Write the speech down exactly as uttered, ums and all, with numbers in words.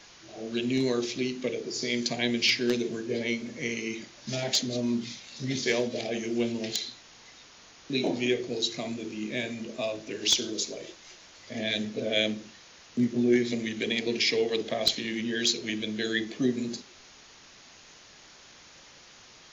uh, renew our fleet, but at the same time ensure that we're getting a maximum resale value when those fleet vehicles come to the end of their service life. And um, we believe, and we've been able to show over the past few years, that we've been very prudent